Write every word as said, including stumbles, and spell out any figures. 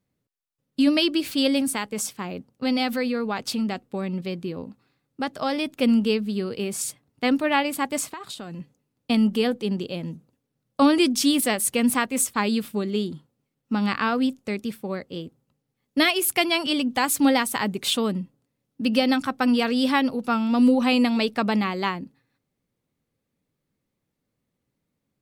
You may be feeling satisfied whenever you're watching that porn video, but all it can give you is temporary satisfaction and guilt in the end. Only Jesus can satisfy you fully. Mga Awit thirty-four eight. Nais kanyang iligtas mula sa adiksyon, bigyan ng kapangyarihan upang mamuhay ng may kabanalan.